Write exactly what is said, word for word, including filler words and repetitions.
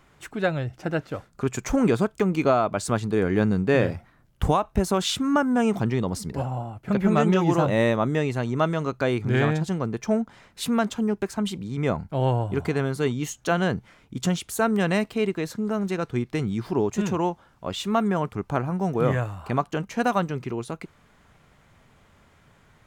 축구장을 찾았죠. 그렇죠. 총 여섯 경기가 말씀하신 대로 열렸는데 네. 도합해서 십만 명이 관중이 넘었습니다. 와, 평균 그러니까 평균적으로 예, 만 명 이상, 이만 명 가까이 경기장을 네. 찾은 건데 총 십만 천육백삼십이 명. 어. 이렇게 되면서 이 숫자는 이천십삼 년에 K리그의 승강제가 도입된 이후로 최초로 음. 어, 십만 명을 돌파를 한 건고요. 이야. 개막전 최다 관중 기록을 썼기